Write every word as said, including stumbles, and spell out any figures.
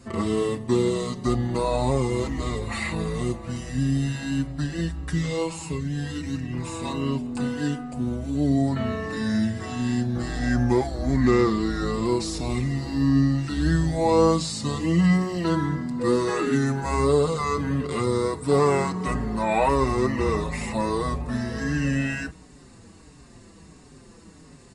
أبدا على حبيبك خير الخلق كلهم مولاي صل وسلم دائما أبدا على حبيبك